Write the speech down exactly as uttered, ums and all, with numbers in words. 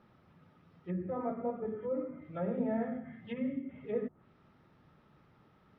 इसका मतलब बिल्कुल नहीं है कि इस